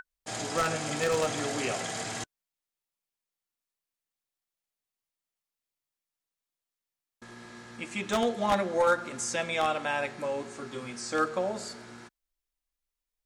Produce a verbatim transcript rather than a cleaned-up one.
You run in the middle of your wheel. If you don't want to work in semi-automatic mode for doing circles,